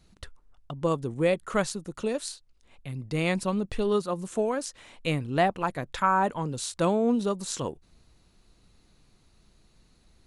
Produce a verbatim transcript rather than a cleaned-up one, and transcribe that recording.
above the red crest of the cliffs, and dance on the pillars of the forest, and lap like a tide on the stones of the slope.